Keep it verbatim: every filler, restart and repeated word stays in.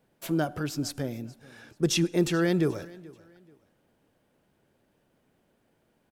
from that person's pain, but you enter into it.